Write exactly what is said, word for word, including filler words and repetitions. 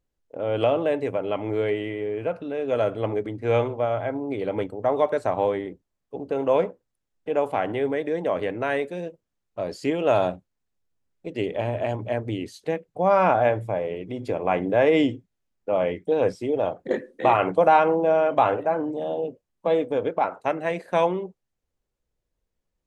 Ờ, lớn lên thì vẫn làm người rất là- gọi là làm người bình thường, và em nghĩ là mình cũng đóng góp cho xã hội cũng tương đối, chứ đâu phải như mấy đứa nhỏ hiện nay cứ ở xíu là cái gì em em em bị stress quá em phải đi chữa lành đây, rồi cứ ở xíu là bạn có đang ờ, bạn có đang ờ, quay về với bản thân hay không.